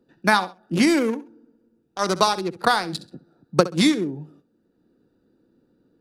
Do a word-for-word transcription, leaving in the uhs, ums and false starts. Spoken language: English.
Now, you are the body of Christ, but you